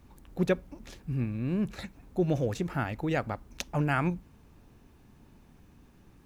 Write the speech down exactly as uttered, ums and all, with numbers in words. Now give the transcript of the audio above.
กูจะหืมกูโมโหชิบหายกูอยากแบบเอาน้ำ